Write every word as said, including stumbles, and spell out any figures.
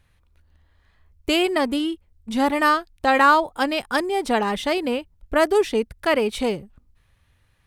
તે નદી, ઝરણા, તળાવ અને અન્ય જળાશયને પ્રદૂષિત કરે છે.